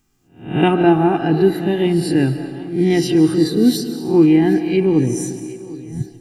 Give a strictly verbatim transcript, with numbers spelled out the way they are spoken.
Barbara a deux frères et une sœur, Ignacio Jesus, Julián et Lourdes.